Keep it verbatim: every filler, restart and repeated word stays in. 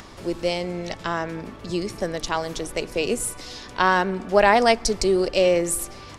Within um, youth and the challenges they face, um, what I like to do is